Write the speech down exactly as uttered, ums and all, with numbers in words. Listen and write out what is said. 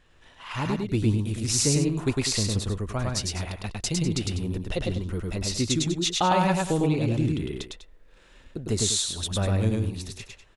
Had it been if the same quick sense of propriety had attended him in the peddling propensity to which I have formerly alluded, but this was by no means the case.